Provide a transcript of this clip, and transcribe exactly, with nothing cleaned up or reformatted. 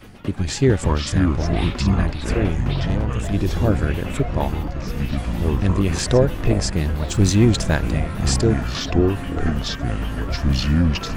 It was here, for example, in eighteen ninety-three, Yale defeated Harvard at football. And the historic pigskin which was used that day is still historic pigskin which was used